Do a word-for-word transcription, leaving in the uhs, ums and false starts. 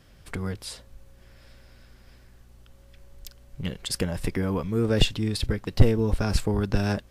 afterwards. You know, just gonna figure out what move I should use to break the table, fast forward that,